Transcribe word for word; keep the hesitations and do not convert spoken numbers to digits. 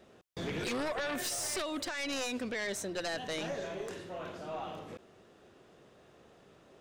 You are so tiny in comparison to that thing.